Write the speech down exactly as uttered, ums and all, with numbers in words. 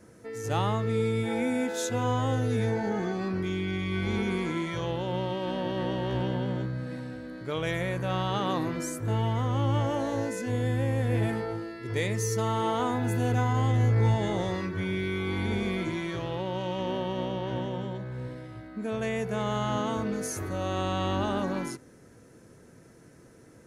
Zavičaju mio, gledam staze gde sam s dragom bio, gledam staze